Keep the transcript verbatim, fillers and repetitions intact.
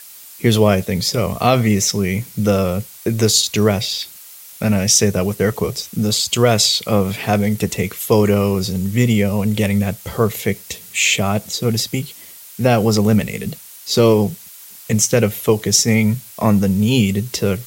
Here's why I think so. Obviously, the the stress, and I say that with air quotes, the stress of having to take photos and video and getting that perfect shot, so to speak, that was eliminated. So instead of focusing on the need to